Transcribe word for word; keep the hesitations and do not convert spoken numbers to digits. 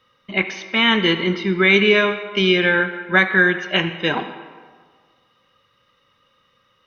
expanded into radio, theater, records, and film.